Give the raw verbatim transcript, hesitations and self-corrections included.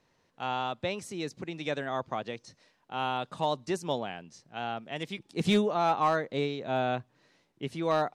uh, Banksy is putting together an art project uh, called Dismaland. Um, and if you if you uh, are a uh, if you are